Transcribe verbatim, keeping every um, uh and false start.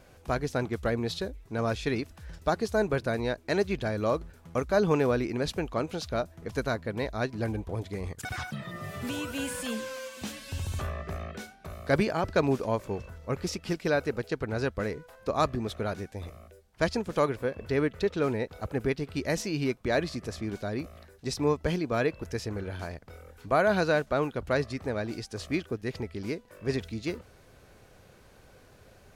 पाकिस्तान के prime minister Nawaz Sharif Pakistan बरतानिया energy dialogue और कल होने वाली इन्वेस्टमेंट कॉन्फ्रेंस का इफ्तिताह करने आज लंदन पहुंच गए हैं। बीबीसी। कभी आपका मूड ऑफ हो और किसी खिलखिलाते बच्चे पर नजर पड़े तो आप भी मुस्कुरा देते हैं। फैशन फोटोग्राफर डेविड टिटलो ने अपने बेटे की ऐसी ही एक प्यारी सी तस्वीर उतारी जिसमें वो पहली बार एक कुत्ते से मिल रहा है। बारह हजार पाउंड का प्राइज जीतने वाली इस तस्वीर को देखने के लिए विजिट कीजिए